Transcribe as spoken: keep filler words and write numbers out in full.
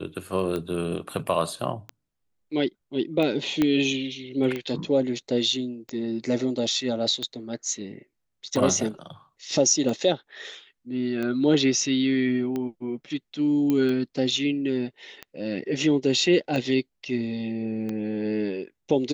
de, de, de préparation. Oui, oui. Bah, je, je- je m'ajoute à toi, le tagine de, de la viande hachée à la sauce tomate, c'est, c'est vrai, Ouais, c'est facile à faire. Mais euh, moi, j'ai essayé au- au plutôt euh, tagine euh, euh, viande hachée avec euh, pommes